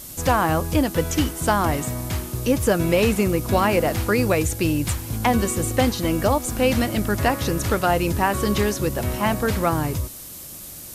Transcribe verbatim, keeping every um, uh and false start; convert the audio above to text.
style in a petite size. It's amazingly quiet at freeway speeds, and the suspension engulfs pavement imperfections, providing passengers with a pampered ride.